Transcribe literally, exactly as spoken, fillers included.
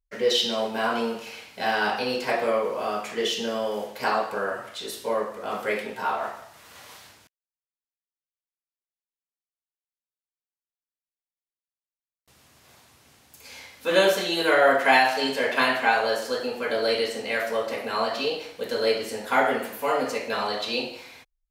Traditional mounting uh, any type of uh, traditional caliper just for uh, braking power. For those of you who are triathletes or time trialists looking for the latest in airflow technology with the latest in carbon performance technology,